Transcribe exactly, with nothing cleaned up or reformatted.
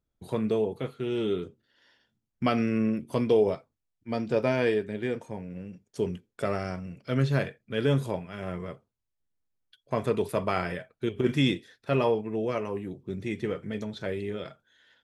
คอนโดก็คือมันคอนโดอ่ะมันจะได้ในเรื่องของส่วนกลางเอ้ยไม่ใช่ในเรื่องของอ่าแบบความสะดวกสบายอ่ะคือพื้นที่ถ้าเรารู้ว่าเราอยู่พื้นที่ที่แบบไม่ต้องใช้เยอะอะ